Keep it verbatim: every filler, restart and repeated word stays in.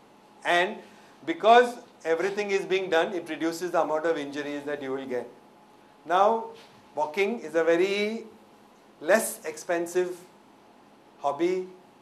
And because everything is being done, it reduces the amount of injuries that you will get. Now, walking is a very less expensive hobby